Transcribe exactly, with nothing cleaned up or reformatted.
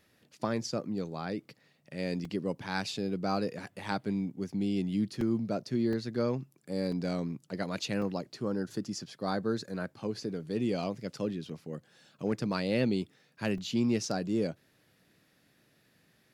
find something you like and you get real passionate about it. It happened with me in YouTube about two years ago. And um, I got my channel to like two hundred fifty subscribers, and I posted a video. I don't think I've told you this before. I went to Miami, had a genius idea.